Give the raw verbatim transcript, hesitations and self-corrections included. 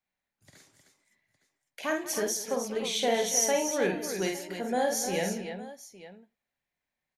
Cantus probably shares same roots with Commercium,